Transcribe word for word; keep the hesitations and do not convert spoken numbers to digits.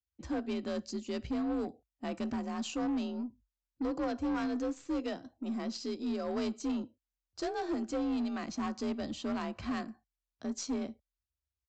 特别的直觉偏误来跟大家说明。如果听完了这四个你还是意犹未尽，真的很建议你买下这本书来看，而且